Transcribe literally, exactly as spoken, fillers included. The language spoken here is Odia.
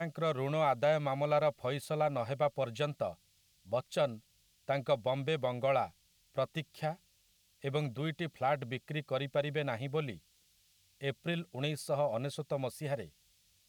ବ୍ୟାଙ୍କର ଋଣ ଆଦାୟ ମାମଲାର ଫଇସଲା ନହେବା ପର୍ଯ୍ୟନ୍ତ ବଚ୍ଚନ୍ ତାଙ୍କ ବମ୍ବେ ବଙ୍ଗଳା, ପ୍ରତୀକ୍ଷା ଏବଂ ଦୁଇଟି ଫ୍ଲାଟ୍ ବିକ୍ରି କରିପାରିବେ ନାହିଁ ବୋଲି ଏପ୍ରିଲ ଉଣେଇଶ ଶହ ଅନେଶତ ମସିହାରେ